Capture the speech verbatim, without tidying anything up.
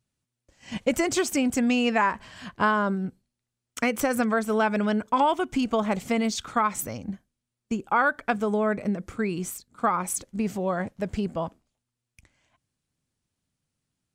It's interesting to me that um, it says in verse eleven, when all the people had finished crossing, the ark of the Lord and the priest crossed before the people.